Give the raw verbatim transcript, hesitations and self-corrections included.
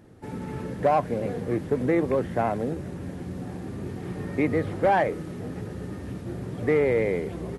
Talking with Sukadeva Goswami, he described the